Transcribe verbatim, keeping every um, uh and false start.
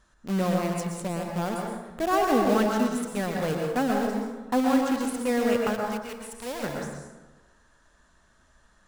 No answer, Sandclaus, but I don't want you to scare away crows. I want you to scare away Arctic explorers.